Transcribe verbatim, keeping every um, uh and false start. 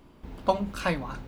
ต้องใครวะ